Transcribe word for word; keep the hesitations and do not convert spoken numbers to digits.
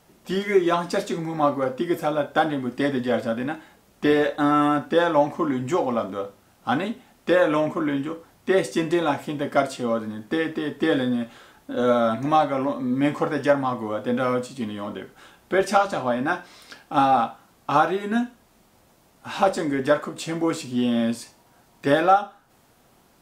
第一个养家这个木马过，第一个他了单人不带的家啥的呢？带嗯带两口轮脚我啷个？啊呢带两口轮脚，带现在啦现在搞起来的呢，带带带了呢呃马个没口的家马过，带到去就能用的。别查查话呢啊阿里呢，哈整个家口全部是现带了。